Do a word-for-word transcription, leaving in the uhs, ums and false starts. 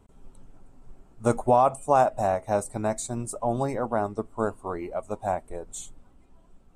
The Quad Flatpak has connections only around the periphery of the package.